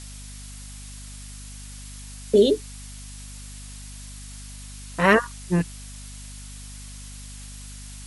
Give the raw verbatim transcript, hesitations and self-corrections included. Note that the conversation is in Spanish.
Sí. Ah.